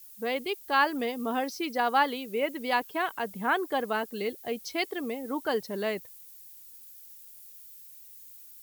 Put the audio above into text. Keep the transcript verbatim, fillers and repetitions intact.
वैदिक काल मे महर्षि जावालि वेद व्याख्या आ ध्यान करबाक लेल एहि क्षेत्र मे रुकल छलथि।